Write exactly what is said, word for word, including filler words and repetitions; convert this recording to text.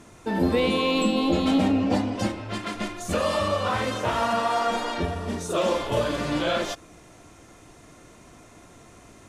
Wien. So ein Tag, so wunderschön.